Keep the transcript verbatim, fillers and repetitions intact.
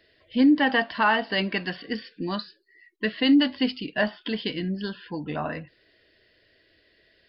Hinter der Talsenke des Isthmus befindet sich die östliche Insel Fugloy.